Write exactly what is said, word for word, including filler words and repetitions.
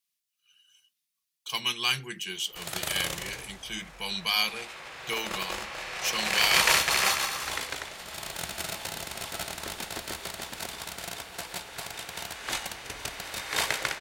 Common languages of the area include Bombara, Dogon, Shongala.